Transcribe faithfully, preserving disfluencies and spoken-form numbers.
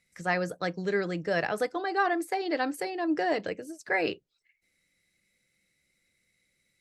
because I was like literally good. I was like, oh my God, I'm saying it. I'm saying I'm good. Like, this is great.